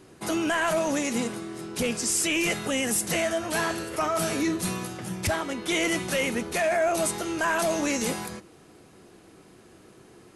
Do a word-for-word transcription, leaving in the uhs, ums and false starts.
What's the matter with it? Can't you see it when it's standing right in front of you? Come and get it, baby girl. What's the matter with it?